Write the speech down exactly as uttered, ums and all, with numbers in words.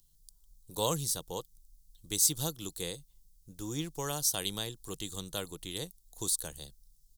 গড় হিচাপত বেছিভাগ লোকে দুইৰ পৰা চাৰি মাইল প্ৰতি ঘণ্টাৰ গতিৰে খোজ কাঢ়ে।